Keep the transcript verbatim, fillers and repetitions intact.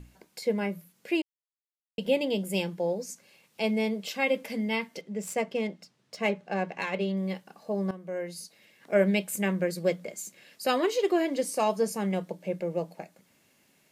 to my pre beginning examples and then try to connect the second type of adding whole numbers or mixed numbers with this. So I want you to go ahead and just solve this on notebook paper real quick.